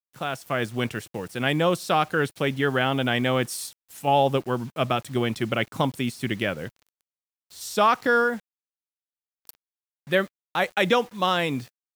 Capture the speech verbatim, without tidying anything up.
classify as winter sports. And I know soccer is played year-round, and I know it's fall that we're about to go into, but I clump these two together. Soccer, there, I, I don't mind